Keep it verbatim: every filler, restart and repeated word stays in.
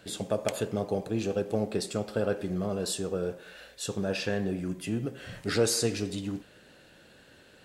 ne sont pas parfaitement compris. Je réponds aux questions très rapidement là, sur, euh, sur ma chaîne YouTube. Je sais que je dis YouTube.